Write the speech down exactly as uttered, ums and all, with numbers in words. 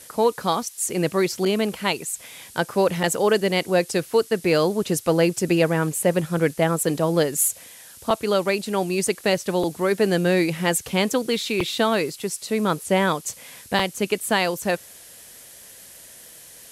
court costs in the Bruce Lehrmann case. A court has ordered the network to foot the bill, which is believed to be around seven hundred thousand dollars. Popular regional music festival Group in the Moo has cancelled this year's shows just two months out. Bad ticket sales have